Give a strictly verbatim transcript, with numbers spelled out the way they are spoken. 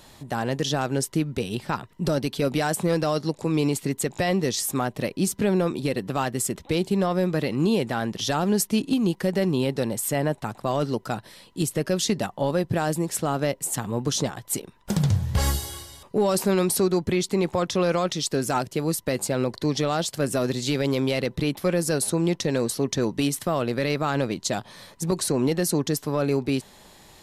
Dana državnosti B i H. Dodik je objasnio da odluku ministrice Pendeš smatra ispravnom jer dvadeset peti novembar nije dan državnosti i nikada nije donesena takva odluka, istakavši da ovaj praznik slave samo Bošnjaci. U Osnovnom sudu u Prištini počelo je ročište o zahtjevu specijalnog tužilaštva za određivanje mjere pritvora za osumnjičene u slučaju ubistva Olivera Ivanovića, zbog sumnje da su učestvovali u ubistvu